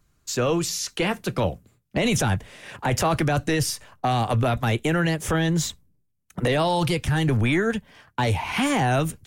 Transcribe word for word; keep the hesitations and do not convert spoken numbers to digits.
so skeptical. Anytime I talk about this, uh, about my internet friends, they all get kind of weird. I have